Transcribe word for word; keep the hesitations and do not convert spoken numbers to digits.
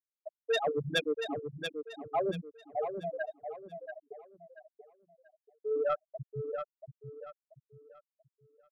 I would never, I would never, I would never, I would never, I would never, I would never, I would never,